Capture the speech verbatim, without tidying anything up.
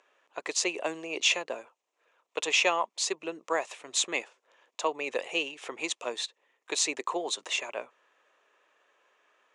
I could see only its shadow, but a sharp, sibilant breath from Smith told me that he, from his post, could see the cause of the shadow.